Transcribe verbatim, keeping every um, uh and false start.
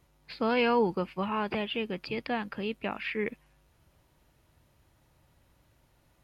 所有五个符号在这个阶段可以表示